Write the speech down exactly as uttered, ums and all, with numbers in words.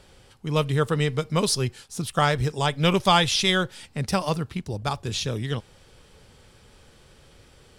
We love to hear from you, but mostly subscribe, hit like, notify, share, and tell other people about this show. You're going to